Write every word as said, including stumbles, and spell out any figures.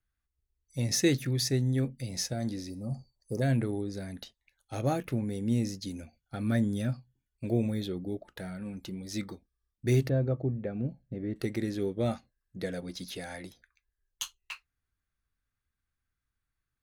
Ensi ekyuse nnyo ensangi zino era ndowooza nti abaatuuma emyezi gino amannya ng'omwezi ogwokutaano nti muzigo beetaaga kuddamu ne beetegereza oba ddala bwe kikyali.